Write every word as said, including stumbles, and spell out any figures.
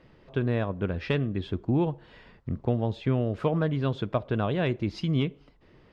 partenaire de la chaîne des secours. Une convention formalisant ce partenariat a été signée